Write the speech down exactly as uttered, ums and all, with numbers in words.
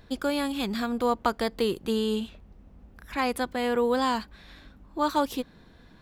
นี่ก็ยังเห็นทำตัวปกติดีใครจะไปรู้ล่ะว่าเขาคิด